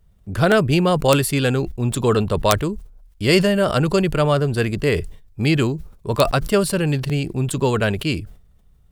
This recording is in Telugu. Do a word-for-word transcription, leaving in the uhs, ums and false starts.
ఘన బీమా పాలసీలను ఉంచుకోడంతో పాటు, ఏదైనా అనుకోని ప్రమాదం జరిగితే మీరు ఒక అత్యవసర నిధిని ఉంచుకోవడానికి.